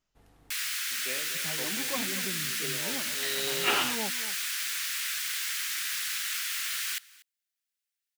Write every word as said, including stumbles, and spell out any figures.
자, 영국과 관련된 문제인데요. 아,